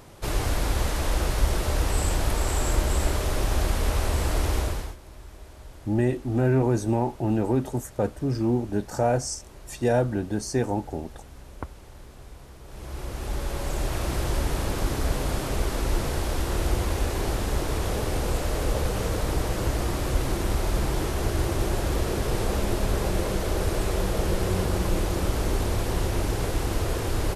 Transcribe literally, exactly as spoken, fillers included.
Mais malheureusement, on ne retrouve pas toujours de traces fiables de ces rencontres.